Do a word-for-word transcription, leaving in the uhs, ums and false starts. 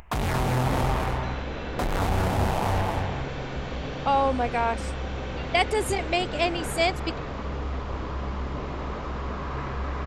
Oh my gosh. That doesn't make any sense because